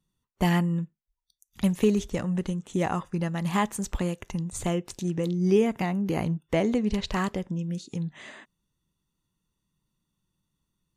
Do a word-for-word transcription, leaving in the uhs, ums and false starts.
dann empfehle ich dir unbedingt hier auch wieder mein Herzensprojekt, den Selbstliebe-Lehrgang, der in Bälde wieder startet, nämlich im